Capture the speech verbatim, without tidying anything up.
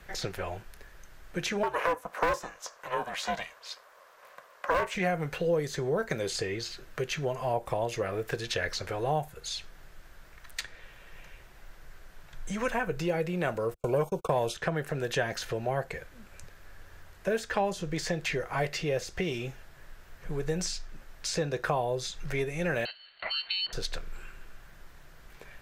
Jacksonville, but you want to have a presence in other cities. Perhaps you have employees who work in those cities, but you want all calls routed to the Jacksonville office. You would have a D I D number for local calls coming from the Jacksonville market. Those calls would be sent to your I T S P, who would then send the calls via the internet system.